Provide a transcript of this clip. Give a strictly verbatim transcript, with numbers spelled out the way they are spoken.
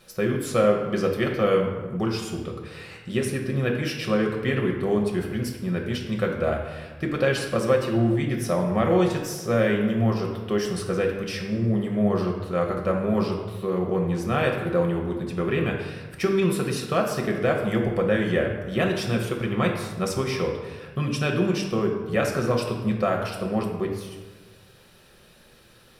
остаются без ответа больше суток. Если ты не напишешь человеку первый, то он тебе, в принципе, не напишет никогда. Ты пытаешься позвать его увидеться, а он морозится и не может точно сказать, почему не может, а когда может, он не знает, когда у него будет на тебя время. В чем минус этой ситуации, когда в нее попадаю я? Я начинаю все принимать на свой счет. Ну, начинаю думать, что я сказал что-то не так, что, может быть,